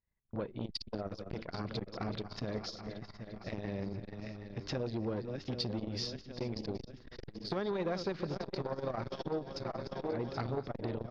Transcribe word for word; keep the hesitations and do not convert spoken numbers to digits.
what each does. I pick object, object text, and it tells you what each of these things do. So anyway, that's it for the tutorial. I hope I, I hope I did